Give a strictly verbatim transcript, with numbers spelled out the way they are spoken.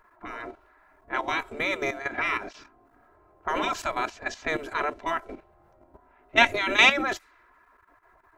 right? And what meaning it has. For most of us, it seems unimportant. Yet your name is